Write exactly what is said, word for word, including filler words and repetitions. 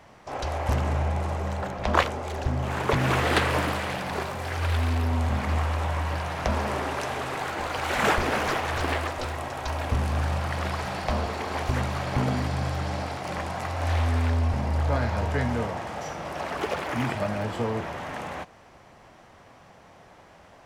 在海边的渔船来说，